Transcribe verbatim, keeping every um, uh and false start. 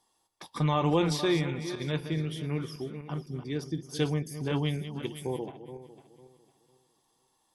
Teqqen ɣer wansayen n tegnatin n usnulfu am tmedyazt i d-ttawint tlawin deg lfuruḍ.